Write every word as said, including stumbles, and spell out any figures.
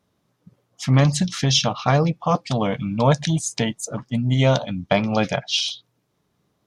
Fermented fish are highly popular in northeast states of India and Bangladesh.